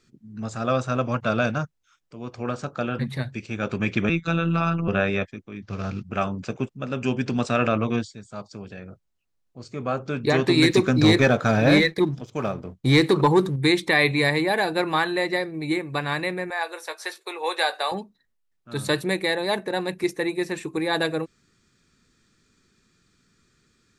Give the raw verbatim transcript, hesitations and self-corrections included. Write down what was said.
मसाला वसाला बहुत डाला है ना, तो वो थोड़ा सा कलर अच्छा। दिखेगा तुम्हें कि भाई कलर लाल हो रहा है या फिर कोई थोड़ा ब्राउन सा कुछ, मतलब जो भी तुम मसाला डालोगे उस हिसाब से हो जाएगा। उसके बाद तो यार जो तो तुमने ये तो चिकन धो ये के रखा है ये तो उसको डाल दो। ये तो बहुत बेस्ट आइडिया है यार। अगर मान लिया जाए ये बनाने में मैं अगर सक्सेसफुल हो जाता हूँ, तो हाँ। सच में कह रहा हूँ यार, तेरा मैं किस तरीके से शुक्रिया अदा करूँ।